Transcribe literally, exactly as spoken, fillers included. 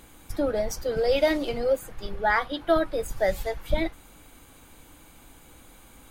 students to Leiden University, where he taught his perception.